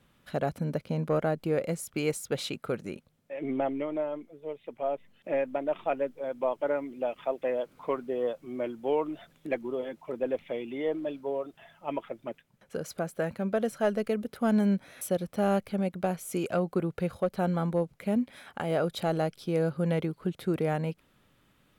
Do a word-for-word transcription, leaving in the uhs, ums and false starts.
خراتن دکین با رادیو اس بی اس بشی کردی. ممنونم، زور سپاس. بنده خالد باقرم لخلق کرد ملبورن لگروه کرد فعلی ملبورن اما خدمت. سپاس دکم. بلس خالد اگر بتوانن سرتا کمک باسی او گروپی خودتان من بکن آیا او چالاکی هنری و کلتوریانی؟